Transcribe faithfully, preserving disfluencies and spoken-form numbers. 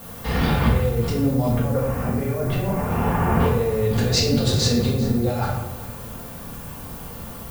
Eh, tiene un motor V ocho de trescientos sesenta y un pulgadas.